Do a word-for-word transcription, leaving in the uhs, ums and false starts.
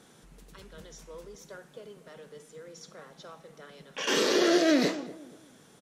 I'm gonna slowly start getting better. This series scratch off and die in a